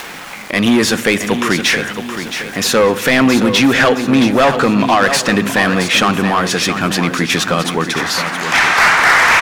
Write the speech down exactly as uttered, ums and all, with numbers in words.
and he is a faithful preacher. And so, family, would you help me welcome our extended family, Sean DeMars, as he comes and he preaches God's word to us.